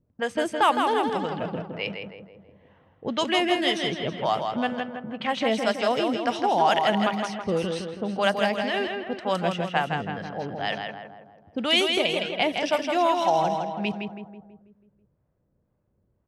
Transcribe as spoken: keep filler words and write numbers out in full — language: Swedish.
Men sen stannar den på hundrasjuttio. Och då blev jag nyfiken på, men det kanske är så att jag inte har en maxpuls som går att räkna ut på tvåhundratjugofem minus ålder. Så då gick jag in, eftersom jag har mitt